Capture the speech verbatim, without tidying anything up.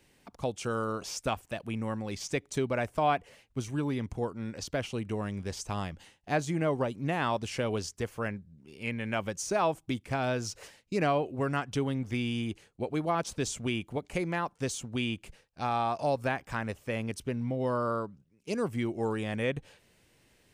pop culture stuff that we normally stick to, but I thought it was really important, especially during this time. As you know, right now, the show is different in and of itself because, you know, we're not doing the what we watched this week, what came out this week, uh, all that kind of thing. It's been more interview-oriented.